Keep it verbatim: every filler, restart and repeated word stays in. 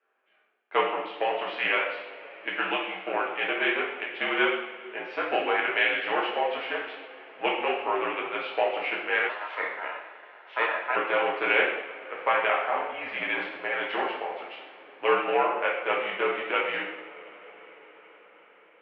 Come from Sponsor C X. If you're looking for an innovative, intuitive, and simple way to manage your sponsorships, look no further than this sponsorship management program. Sign up for a demo today and find out how easy it is to manage your sponsors. Learn more at w w w